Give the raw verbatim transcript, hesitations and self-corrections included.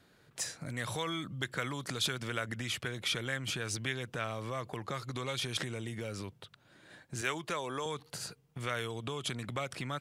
אני יכול בקלות לשבת ולהקדיש פרק שלם שיסביר את האהבה הכל כך גדולה שיש לי לליגה הזאת. זהות העולות והיורדות שנקבעת כמעט